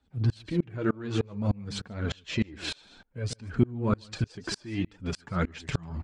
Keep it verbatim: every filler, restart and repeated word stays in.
A dispute had arisen among the Scottish chiefs as to who was to succeed to the Scottish throne.